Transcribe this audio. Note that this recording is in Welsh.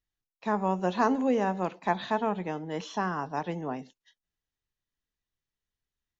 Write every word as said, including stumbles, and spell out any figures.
Cafodd y rhan fwyaf o'r carcharorion eu lladd ar unwaith.